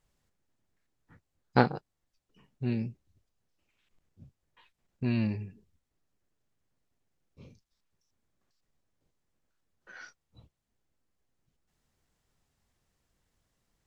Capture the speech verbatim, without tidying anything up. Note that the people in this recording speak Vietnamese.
À, ừ, ừ,